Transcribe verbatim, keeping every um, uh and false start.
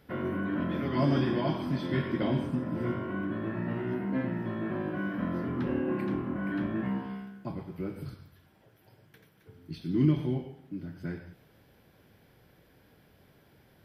Ich bin noch gar nicht wach, sie spielt die ganze Zeit so. Aber dann plötzlich ist der Nuno gekommen und hat gesagt,